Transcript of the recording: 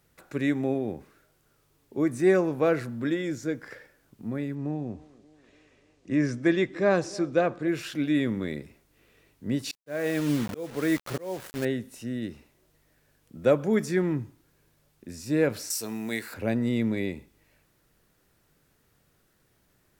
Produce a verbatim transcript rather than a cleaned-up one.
Приму, удел ваш близок моему. Издалека сюда пришли мы, мечтаем добрый кров найти. Да будем Зевсом мы хранимы.